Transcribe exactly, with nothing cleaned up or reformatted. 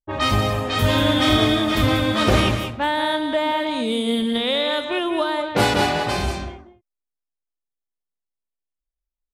Find Daddy in every way.